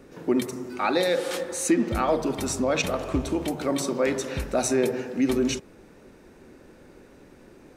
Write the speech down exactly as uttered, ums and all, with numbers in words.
Und alle sind auch durch das Neustart Kulturprogramm so weit, dass sie wieder den